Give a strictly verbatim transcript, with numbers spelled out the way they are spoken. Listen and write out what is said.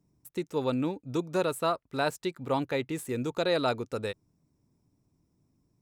ಅಸ್ತಿತ್ವವನ್ನು ದುಗ್ಧರಸ plastic bronchitis ಎಂದು ಕರೆಯಲಾಗುತ್ತದೆ.